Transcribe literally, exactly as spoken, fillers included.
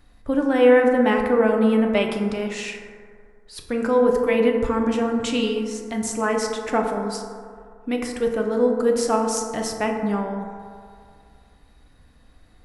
Put a layer of the macaroni in a baking dish. Sprinkle with grated Parmesan cheese and sliced truffles, mixed with a little good sauce espagnole.